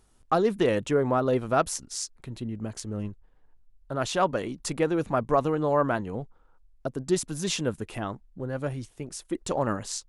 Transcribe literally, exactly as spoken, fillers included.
I lived there during my leave of absence, continued Maximilian, and I shall be, together with my brother-in-law Emmanuel, at the disposition of the Count whenever he thinks fit to honour us.